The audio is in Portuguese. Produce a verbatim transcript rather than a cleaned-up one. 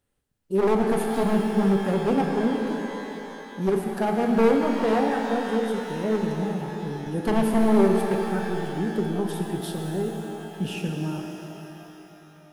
Eu lembro que eu fiquei no meu pé bem na ponta e eu ficava andando a pé até ver o pé, né? Eu estava falando do espetáculo de Beatles, não, o Cirque du Soleil, que chama